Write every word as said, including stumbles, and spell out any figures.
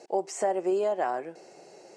observerar